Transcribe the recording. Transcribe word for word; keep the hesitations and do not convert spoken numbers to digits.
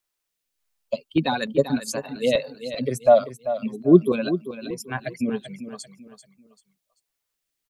تأكيد على الداتا نفسها اللي هي الأدرس ده موجود ولا لأ، اللي اسمها acknowledgement.